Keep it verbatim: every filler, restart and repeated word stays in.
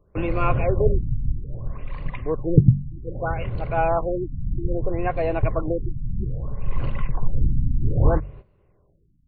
Muli mga ka-idol, buti nakahuli kanina kaya nakapagluto.